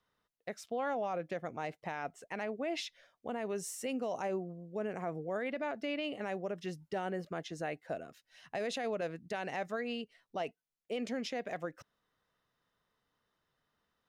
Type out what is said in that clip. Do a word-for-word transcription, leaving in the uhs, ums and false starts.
explore a lot of different life paths. And I wish when I was single, I wouldn't have worried about dating and I would have just done as much as I could have. I wish I would have done every like internship, every